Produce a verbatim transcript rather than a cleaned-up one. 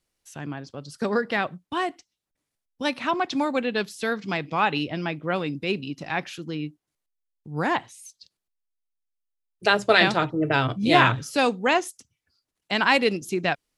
so I might as well just go work out. But like, how much more would it have served my body and my growing baby to actually rest? That's what you I'm know? talking about. Yeah. yeah. So rest. And I didn't see that